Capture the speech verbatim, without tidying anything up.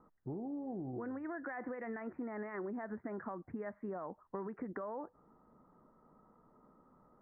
Ooh. When we were graduated in nineteen ninety-nine, we had this thing called P S E O, where we could go